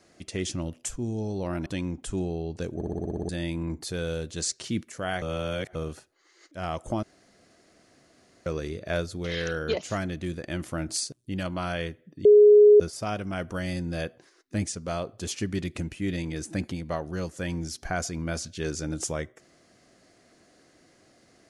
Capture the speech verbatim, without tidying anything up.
computational tool or an accounting tool that we're using to just keep track of uh, quant really as we're yes. trying to do the inference. You know, my the side of my brain that thinks about distributed computing is thinking about real things passing messages, and it's like